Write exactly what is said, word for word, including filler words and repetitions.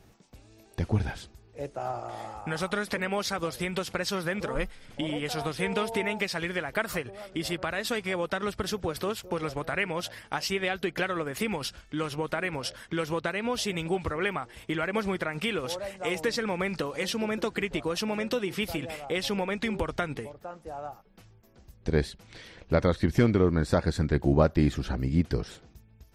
¿Te acuerdas? Nosotros tenemos a doscientos presos dentro, ¿eh? Y esos doscientos tienen que salir de la cárcel. Y si para eso hay que votar los presupuestos, pues los votaremos. Así de alto y claro lo decimos. Los votaremos. Los votaremos sin ningún problema. Y lo haremos muy tranquilos. Este es el momento. Es un momento crítico. Es un momento difícil. Es un momento importante. tres. La transcripción de los mensajes entre Kubati y sus amiguitos.